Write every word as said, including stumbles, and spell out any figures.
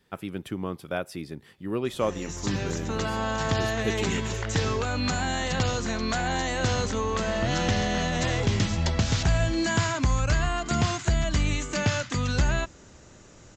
even two months of that season, you really saw the improvement in his pitching. Till we're miles and miles away. Enamorado, feliz de tu lado.